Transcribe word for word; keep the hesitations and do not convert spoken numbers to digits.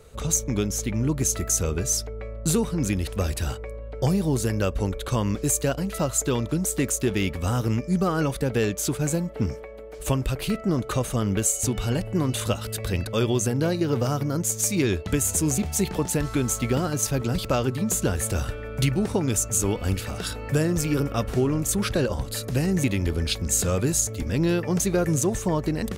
kostengünstigen Logistikservice? Suchen Sie nicht weiter. Eurosender punkt com ist der einfachste und günstigste Weg, Waren überall auf der Welt zu versenden. Von Paketen und Koffern bis zu Paletten und Fracht bringt Eurosender Ihre Waren ans Ziel, bis zu siebzig Prozent günstiger als vergleichbare Dienstleister. Die Buchung ist so einfach. Wählen Sie Ihren Abhol- und Zustellort, wählen Sie den gewünschten Service, die Menge und Sie werden sofort den Endpreis